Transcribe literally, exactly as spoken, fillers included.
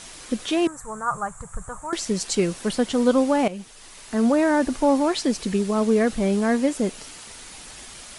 But James will not like to put the horses to for such a little way. And where are the poor horses to be while we are paying our visit?